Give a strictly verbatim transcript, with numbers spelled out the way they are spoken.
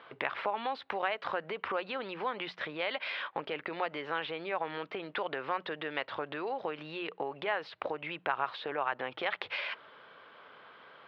Les performances pourraient être déployées au niveau industriel. En quelques mois, des ingénieurs ont monté une tour de vingt-deux mètres de haut reliée au gaz produit par Arcelor à Dunkerque.